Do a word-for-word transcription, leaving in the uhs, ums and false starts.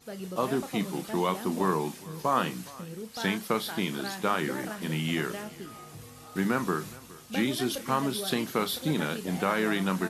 Other people throughout the world find Saint Faustina's diary in a year. Remember, Jesus promised Saint Faustina in diary number